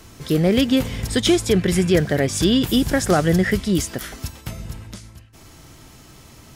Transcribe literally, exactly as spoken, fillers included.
хоккейной лиги с участием президента России и прославленных хоккеистов.